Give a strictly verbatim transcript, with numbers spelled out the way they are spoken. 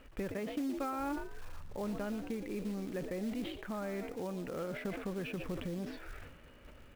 berechenbar und dann geht eben Lebendigkeit und äh, schöpferische Potenz